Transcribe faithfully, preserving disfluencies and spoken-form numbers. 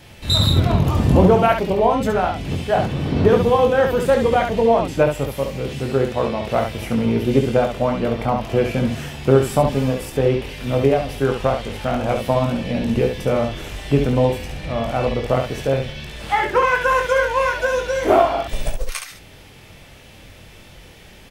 We'll go back with the ones or not? Yeah. Get a blow there for a second, go back with the ones. That's the, the, the great part about practice for me is we get to that point, you have a competition, there's something at stake. You know, the atmosphere of practice, trying to have fun and, and get, uh, get the most uh, out of the practice day. Hey,